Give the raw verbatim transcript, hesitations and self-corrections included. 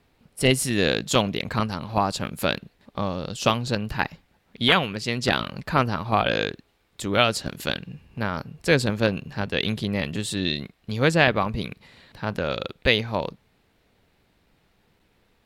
这次的重点抗糖化成分，呃，双生态。一样，我们先讲抗糖化的主要的成分。那这个成分它的 inky name 就是你会在保养品它的背后